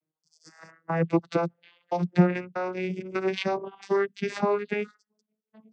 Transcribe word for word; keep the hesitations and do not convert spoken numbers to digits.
I booked a hotel in Bali in the summer for this holiday.